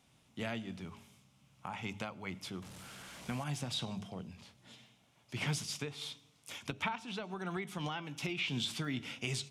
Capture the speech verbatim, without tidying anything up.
Yeah, you do. I hate that weight too. Now, why is that so important? Because it's this. The passage that we're going to read from Lamentations three is